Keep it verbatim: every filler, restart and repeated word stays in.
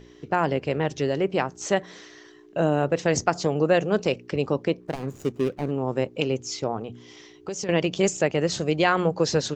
che emerge dalle piazze Uh, per fare spazio a un governo tecnico che transiti a nuove elezioni. Questa è una richiesta che adesso vediamo cosa succede.